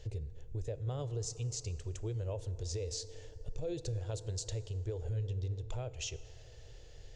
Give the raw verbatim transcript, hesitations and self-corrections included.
With that marvellous instinct which women often possess, opposed her husband's taking Bill Herndon into partnership.